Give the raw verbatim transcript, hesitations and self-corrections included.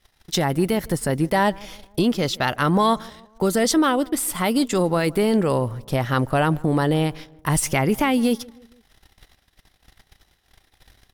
جدید اقتصادی در این کشور. اما گزارش مربوط به سگ جو بایدن رو که همکارم هومن عسکری تهیه